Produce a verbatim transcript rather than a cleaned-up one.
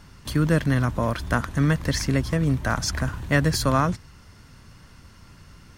Chiuderne la porta e mettersi le chiavi in tasca, e adesso Walter?